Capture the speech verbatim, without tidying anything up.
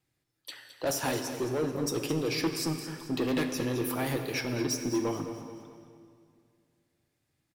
Das heißt, wir wollen unsere Kinder schützen und die redaktionelle Freiheit der Journalisten bewahren.